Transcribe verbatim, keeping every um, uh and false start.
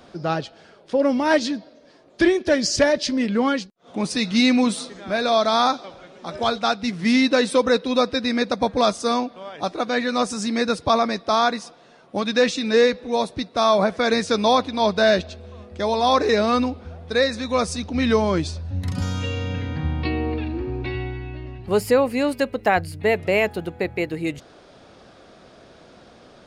cidade. Foram mais de trinta e sete milhões. Conseguimos melhorar a qualidade de vida e, sobretudo, o atendimento à população através de nossas emendas parlamentares, onde destinei para o hospital referência Norte e Nordeste, que é o Laureano, três vírgula cinco milhões. Você ouviu os deputados Bebeto, do P P do Rio de Janeiro,